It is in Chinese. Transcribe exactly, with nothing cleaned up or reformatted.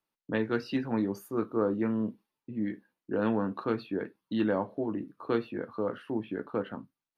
每个系统有四个英语、人文、科学、医疗护理、科学和数学课程。